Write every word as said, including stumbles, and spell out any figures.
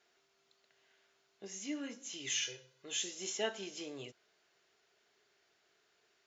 сделай тише на шестьдесят единиц